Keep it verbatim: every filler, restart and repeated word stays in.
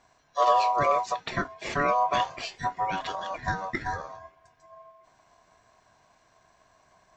He was a top three rank operating in Hong Kong.